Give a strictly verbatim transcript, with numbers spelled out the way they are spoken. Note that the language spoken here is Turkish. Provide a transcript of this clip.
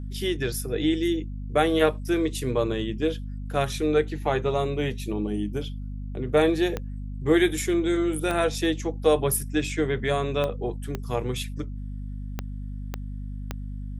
iyidir Sıla. İyiliği ben yaptığım için bana iyidir. Karşımdaki faydalandığı için ona iyidir. Hani bence böyle düşündüğümüzde her şey çok daha basitleşiyor ve bir anda o tüm karmaşıklık